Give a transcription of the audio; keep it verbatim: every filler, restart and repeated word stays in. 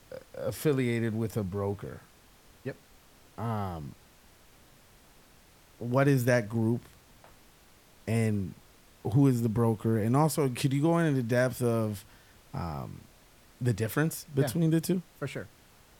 affiliated with a broker. Yep. Um, what is that group, and who is the broker? And also, could you go into the depth of um, the difference between yeah, the two? For sure.